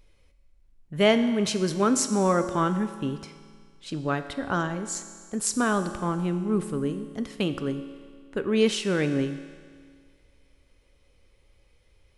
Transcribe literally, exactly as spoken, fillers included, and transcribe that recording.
Then, when she was once more upon her feet, she wiped her eyes and smiled upon him ruefully and faintly, but reassuringly.